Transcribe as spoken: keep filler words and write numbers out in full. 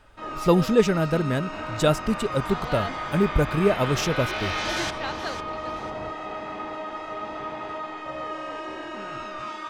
संश्लेषणादरम्यान जास्तीची अचूकता आणि प्रक्रिया आवश्यक असते.